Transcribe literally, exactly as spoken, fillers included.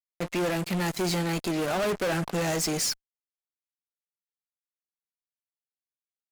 بیارن که نتیجه نگیری آقای برانکوی عزیز.